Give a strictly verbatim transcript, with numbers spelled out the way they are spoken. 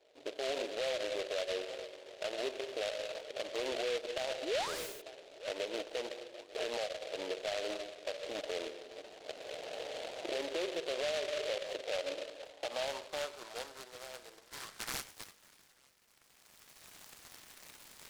The ball is well with your brothers, and with the clock, and bring word about you, and then you send him off from the valley of Hebron. When David arrived at Bethlehem, a man found him wandering around in the field.